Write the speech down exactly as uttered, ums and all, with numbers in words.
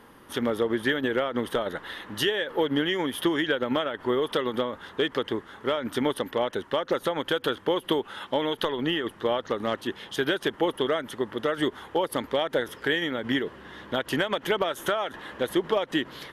za obezbjeđivanje radnog staža. Gdje od milijun i sto hiljada maraka koje je ostalo za isplatu radnicima osam plata isplatila, samo četrdeset posto, a ono ostalo nije isplatila. Znači, šezdeset posto radnici koji potražuju osam plata krenuli na biro. Znači, nama treba staž da se uplati